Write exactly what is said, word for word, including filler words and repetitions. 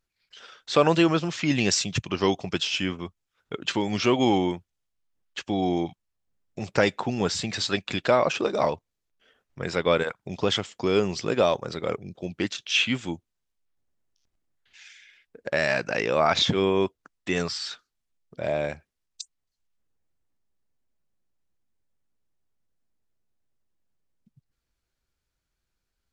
Só não tem o mesmo feeling, assim, tipo, do jogo competitivo. Eu, tipo, um jogo, tipo, um Tycoon, assim, que você só tem que clicar, eu acho legal. Mas agora, um Clash of Clans, legal. Mas agora, um competitivo, é, daí eu acho tenso. É,